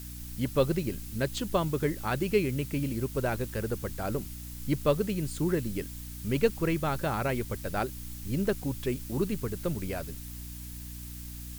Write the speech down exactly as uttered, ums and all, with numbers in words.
இப்பகுதியில் நச்சுப் பாம்புகள் அதிக எண்ணிக்கையில் இருப்பதாகக் கருதப்பட்டாலும், இப்பகுதியின் சூழலியல் மிகக் குறைவாக ஆராயப்பட்டதால் இந்தக் கூற்றை உறுதிப்படுத்த முடியாது.